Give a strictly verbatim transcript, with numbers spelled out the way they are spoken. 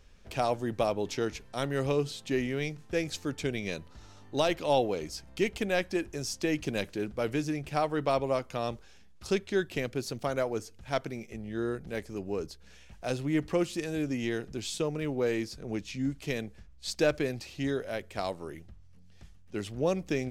Calvary Bible Church. I'm your host, Jay Ewing. Thanks for tuning in. Like always, get connected and stay connected by visiting calvary bible dot com. Click your campus and find out what's happening in your neck of the woods. As we approach the end of the year, there's so many ways in which you can step in here at Calvary. There's one thing